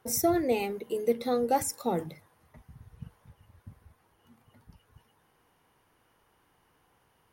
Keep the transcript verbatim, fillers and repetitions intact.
Also named in the Tongass Cod.